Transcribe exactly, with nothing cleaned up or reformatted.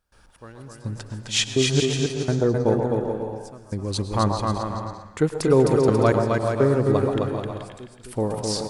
For an instant, shaded thunderbolt, he was upon us, drifted over the light like bird of light, before us.